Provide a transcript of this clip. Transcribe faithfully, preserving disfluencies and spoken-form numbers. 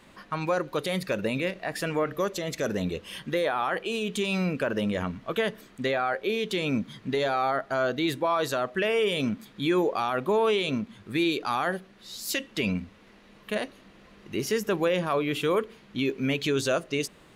हम वर्ब को चेंज कर देंगे, एक्शन वर्ड को चेंज कर देंगे, दे आर ईटिंग कर देंगे हम, okay, they are eating, they are, these boys are playing, you are going, we are sitting, okay. This is the way how you should you make use of this